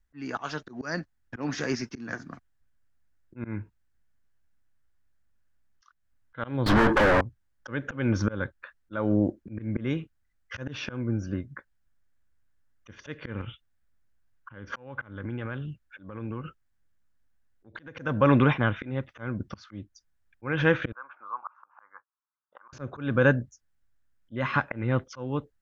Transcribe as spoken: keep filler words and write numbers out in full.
لي عشرة اجوان ما لهمش اي ستين لازمه. امم كلام مظبوط طبعا. طب انت بالنسبه لك لو ديمبلي خد الشامبيونز ليج، تفتكر هيتفوق على لامين يامال في البالون دور؟ وكده كده البالون دور احنا عارفين ان هي بتتعمل بالتصويت، وانا شايف ان ده مش نظام احسن حاجه. يعني مثلا كل بلد ليها حق ان هي تصوت